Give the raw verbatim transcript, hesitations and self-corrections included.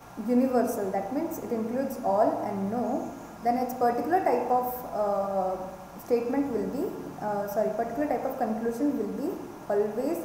universal, that means it includes all and no, then its particular type of uh, statement will be, uh, sorry, particular type of conclusion will be always